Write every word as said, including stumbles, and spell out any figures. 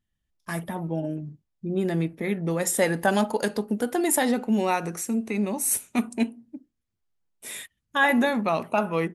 Ai, tá bom. Menina, me perdoa. É sério, tá numa co- eu tô com tanta mensagem acumulada que você não tem noção. Ai, normal, tá bom.